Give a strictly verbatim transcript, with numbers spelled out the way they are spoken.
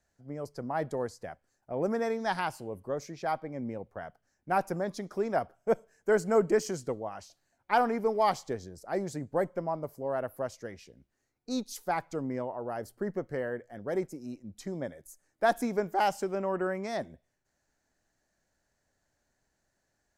meals to my doorstep, eliminating the hassle of grocery shopping and meal prep. Not to mention cleanup. There's no dishes to wash. I don't even wash dishes. I usually break them on the floor out of frustration. Each Factor meal arrives pre-prepared and ready to eat in two minutes. That's even faster than ordering in.